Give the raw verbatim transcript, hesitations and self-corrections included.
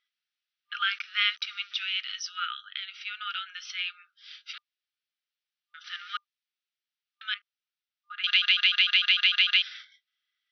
like there to enjoy it as well. And if you're not on the same, then what?